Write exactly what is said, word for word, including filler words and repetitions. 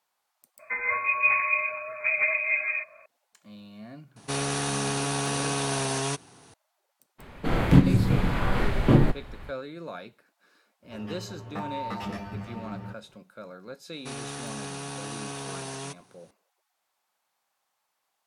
And okay, so pick the color you like. And this is doing it as if you want a custom color. Let's say you just want a blue, for example.